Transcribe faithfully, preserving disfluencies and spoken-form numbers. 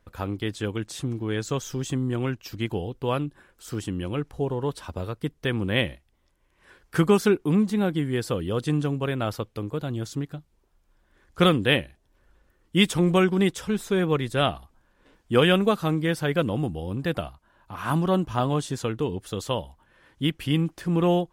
강계 지역을 침구해서 수십 명을 죽이고 또한 수십 명을 포로로 잡아갔기 때문에 그것을 응징하기 위해서 여진정벌에 나섰던 것 아니었습니까? 그런데 이 정벌군이 철수해버리자 여연과 강계 사이가 너무 먼 데다 아무런 방어시설도 없어서 이 빈틈으로